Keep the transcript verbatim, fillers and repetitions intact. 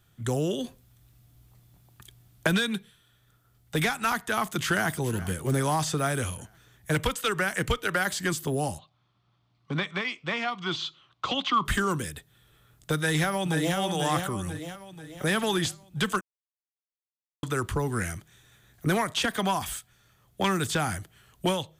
goal. And then they got knocked off the track a little bit when they lost at Idaho. And it puts their back, it put their backs against the wall. And they, they, they have this culture pyramid that they have on the they wall in the locker room. They have, the, they have all these different of their program. And they want to check them off one at a time. Well,